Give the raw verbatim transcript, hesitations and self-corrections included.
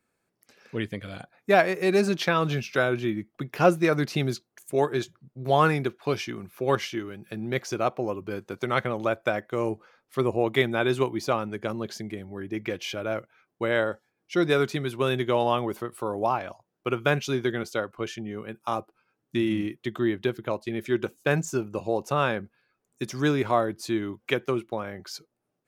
What do you think of that? Yeah, it, it is a challenging strategy because the other team is for is wanting to push you and force you and, and mix it up a little bit, that they're not going to let that go for the whole game. That is what we saw in the Gunnlaugsson game where he did get shut out, where sure, the other team is willing to go along with it for a while, but eventually they're going to start pushing you and up the degree of difficulty. And if you're defensive the whole time, it's really hard to get those blanks,